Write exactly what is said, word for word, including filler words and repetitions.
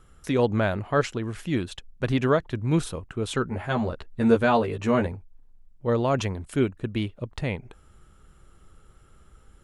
The old man harshly refused, but he directed Musso to a certain hamlet in the valley adjoining, where lodging and food could be obtained.